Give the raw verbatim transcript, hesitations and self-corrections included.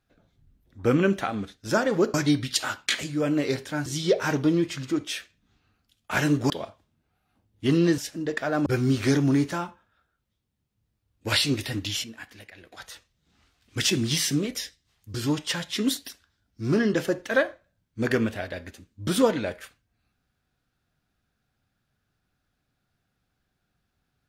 በምንም ተአምር ዛሬ ወጣዴ ቢጫ ቀዩና ኤርትራን ዚህ አርበኞች ልጆች አረንጓዴ የነዚህ ሰንደቅ ዓላማ በሚገርም ሁኔታ ዋሽንግተን ዲሲን አጥለቀለቋት መቼም ይህ ስሜት ብዙዎቻችን ውስጥ ምን እንደፈጠረ መገመት አያዳግትም ብዙ አላችሁ